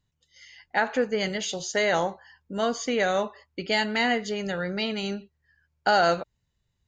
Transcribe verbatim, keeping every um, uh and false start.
After the initial sale, Mo Seo began managing the remaining of